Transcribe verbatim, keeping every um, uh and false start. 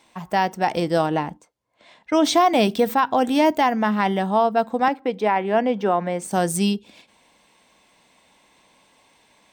وحدت و عدالت. روشنه که فعالیت در محله ها و کمک به جریان جامعه سازی